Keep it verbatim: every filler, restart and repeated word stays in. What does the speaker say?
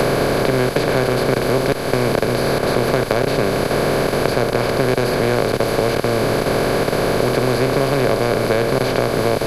die Möglichkeit, das mit Wirrwetten zu vergleichen. Deshalb dachten wir, dass wir aus der Forschung gute Musik machen, die aber im Weltmaßstab überhaupt